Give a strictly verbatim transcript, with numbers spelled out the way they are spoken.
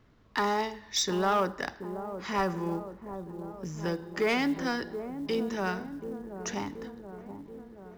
I should have the great interest